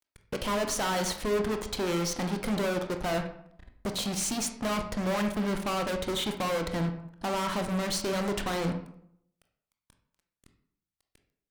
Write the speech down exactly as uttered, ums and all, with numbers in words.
The Calip's eyes filled with tears, and he condoled with her, but she ceased not to mourn for her father till she followed him. Allah have mercy on the twain.